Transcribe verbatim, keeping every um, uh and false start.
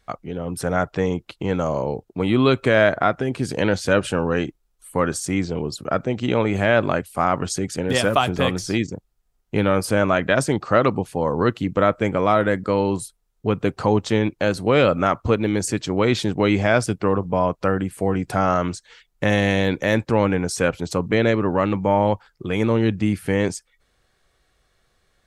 You know what I'm saying? I think, you know, when you look at, I think his interception rate for the season was, I think he only had like five or six interceptions yeah, on the season. You know what I'm saying? Like, that's incredible for a rookie, but I think a lot of that goes with the coaching as well, not putting him in situations where he has to throw the ball thirty, forty times and and throwing interceptions. So being able to run the ball, lean on your defense,